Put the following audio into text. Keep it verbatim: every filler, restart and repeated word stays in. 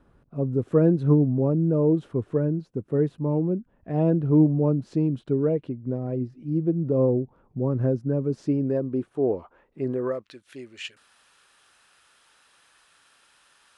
of the friends whom one knows for friends the first moment, and whom one seems to recognize even though one has never seen them before, interrupted Feversham.